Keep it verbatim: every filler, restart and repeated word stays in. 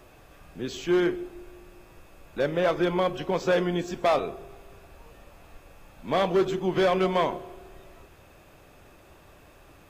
Messieurs les maires et membres du conseil municipal, membres du gouvernement,